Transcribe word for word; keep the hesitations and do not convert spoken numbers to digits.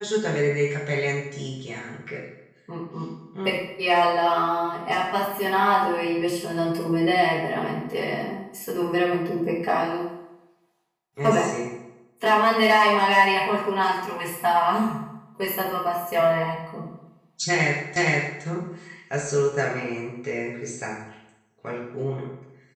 piaciuto avere dei capelli antichi anche. Mh-mh. Per Mh. chi ha la è appassionato e gli piacciono tanto come te, è veramente è stato veramente un peccato. Eh Vabbè, sì. tramanderai magari a qualcun altro questa, questa tua passione, ecco. Cer- certo, assolutamente, chissà, qualcuno.